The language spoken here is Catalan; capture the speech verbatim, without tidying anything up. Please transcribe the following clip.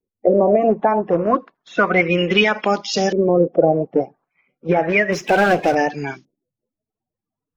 El moment tan temut sobrevindria potser molt prompte, i havia d'estar a la taverna.